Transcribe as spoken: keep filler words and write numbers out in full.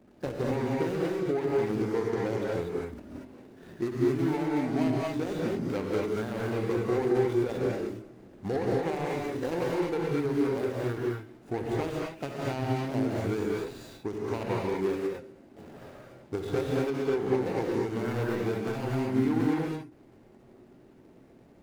At the most important point in the book of Esther, it gives you only one second of the narrative before it is said. Mordecai elevated the field of Esther for such a time as this was probably it. The second of the book of the narrative is now reviewing